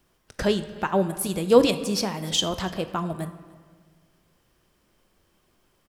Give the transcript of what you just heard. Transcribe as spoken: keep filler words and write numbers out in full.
可以把我们自己的优点记下来的时候，它可以帮我们